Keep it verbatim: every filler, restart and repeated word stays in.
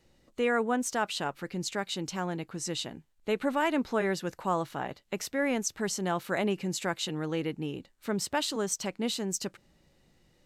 They are a one-stop shop for construction talent acquisition. They provide employers with qualified, experienced personnel for any construction-related need, from specialist technicians to